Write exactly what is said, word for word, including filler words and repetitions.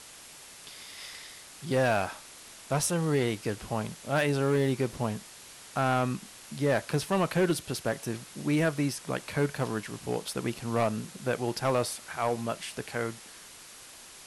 Yeah, that's a really good point. That is a really good point. Um, yeah, because from a coder's perspective, we have these like code coverage reports that we can run that will tell us how much the code